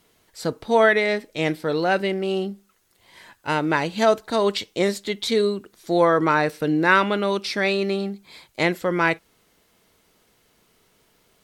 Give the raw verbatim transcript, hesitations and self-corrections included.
supportive, and for loving me. Uh, my Health Coach Institute for my phenomenal training and for my